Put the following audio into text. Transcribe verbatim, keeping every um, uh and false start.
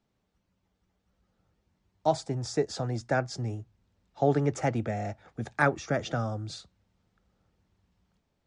Austin sits on his dad's knee, holding a teddy bear with outstretched arms.